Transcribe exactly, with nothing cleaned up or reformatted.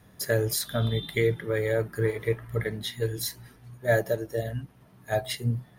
Cells communicate via graded potentials rather than action.